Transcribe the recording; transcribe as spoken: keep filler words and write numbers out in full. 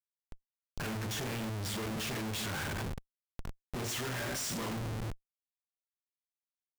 And the chains won't change that. The threats won't